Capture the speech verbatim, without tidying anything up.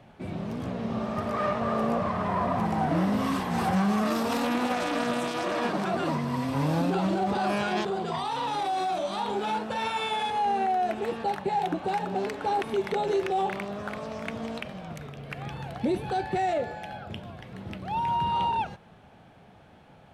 Jolino, Mister K.